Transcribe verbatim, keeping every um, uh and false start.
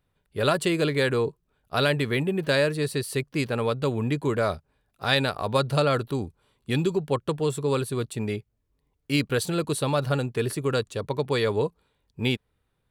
ఎలా చేయగలిగాడో, అలాంటి వెండిని తయారుచేసే శక్తి తనవద్ద ఉండికూడా, ఆయన అబద్ధాలాడుతూ ఎందుకు పొట్టపోసుకోవలసి వచ్చింది. ఈ ప్రశ్నలకు సమాధానం తెలిసికూడా చెప్పకపోయావో, నీ